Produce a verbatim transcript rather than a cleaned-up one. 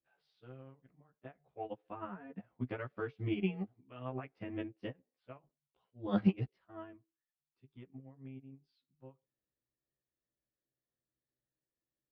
So we're going to mark that qualified. We got our first meeting uh, like ten minutes in, so plenty of time to get more meetings booked.